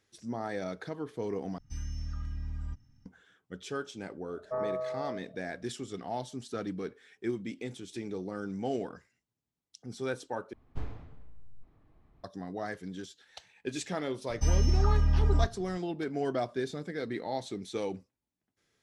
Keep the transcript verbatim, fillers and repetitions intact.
my uh, cover photo on my, my church network, made a comment that this was an awesome study, but it would be interesting to learn more. And so that sparked it. Talk to my wife, and just it just kind of was like, well, you know what? I would like to learn a little bit more about this, and I think that'd be awesome. So